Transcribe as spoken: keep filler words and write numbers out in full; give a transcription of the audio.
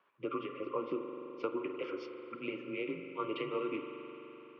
The project has also supported efforts to place Made on the technology.